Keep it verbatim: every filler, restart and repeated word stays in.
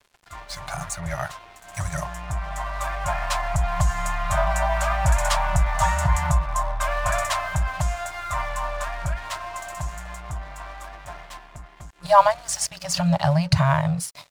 Sometimes, here we are. Here we go. Y'all, my news this week is from the L A Times.